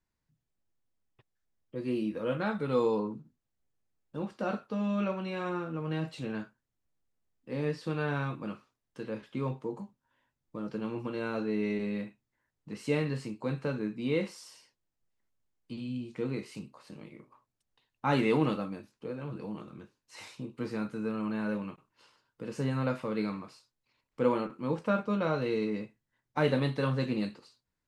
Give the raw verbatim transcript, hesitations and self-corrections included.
Creo que idólatra, pero me gusta harto la moneda, la moneda chilena. Es una, bueno, te la escribo un poco. Bueno, tenemos moneda de, de cien, de cincuenta, de diez y creo que de cinco, si no me equivoco. Ah, y de uno también. Creo que tenemos de uno también. Sí, impresionante tener una moneda de uno. Pero esa ya no la fabrican más. Pero bueno, me gusta harto la de... Ah, y también tenemos de quinientos.